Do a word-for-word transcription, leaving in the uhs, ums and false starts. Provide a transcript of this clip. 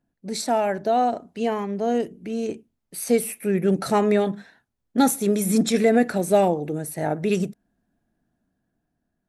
Dışarıda bir anda bir ses duydun, kamyon, nasıl diyeyim, bir zincirleme kaza oldu mesela. Biri